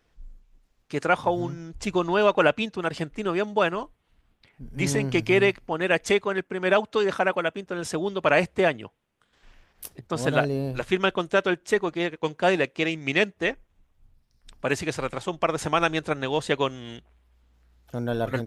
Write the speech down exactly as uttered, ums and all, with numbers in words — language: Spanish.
que trajo a Ujú. un chico nuevo a Colapinto, un argentino bien bueno. Dicen que quiere Ujú. poner a Checo en el primer auto y dejar a Colapinto en el segundo para este año. Entonces la, Órale. la firma del contrato del Checo que, con Cadillac, que era inminente, parece que se retrasó un par de semanas mientras negocia con, Con el con el